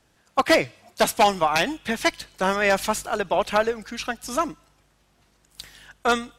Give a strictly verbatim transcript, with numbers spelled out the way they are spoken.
Okay, das bauen wir ein. Perfekt. Da haben wir ja fast alle Bauteile im Kühlschrank zusammen. Ähm,